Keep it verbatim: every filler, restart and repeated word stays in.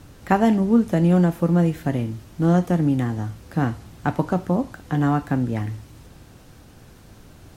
Cada núvol tenia una forma diferent, no determinada, que, a poc a poc, anava canviant.